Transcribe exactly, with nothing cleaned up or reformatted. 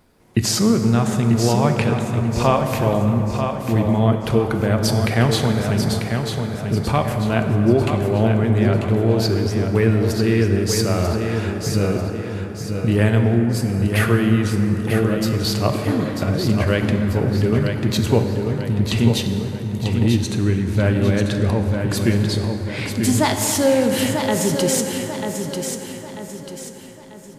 It's sort of nothing it's like it, nothing apart like from apart we might talk about some counselling things. Counselling things. But apart from that, we're walking along, we're in the outdoors, there's the weather's there, there's uh, the, the animals and the trees and all that sort of stuff uh, interacting with what we're doing, which is what the intention of it is, to really value add to the whole experience. Does that serve as a dis- as a dis-